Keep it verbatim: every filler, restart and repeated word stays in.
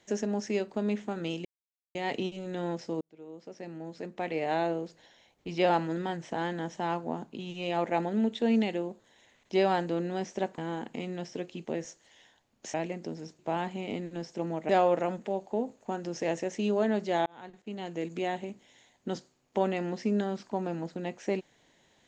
hemos ido con mi familia y nosotros hacemos emparedados y llevamos manzanas, agua y ahorramos mucho dinero llevando nuestra ca- en nuestro equipo es sale, entonces paje en nuestro morral se ahorra un poco cuando se hace así. Bueno, ya al final del viaje nos ponemos y nos comemos una excelente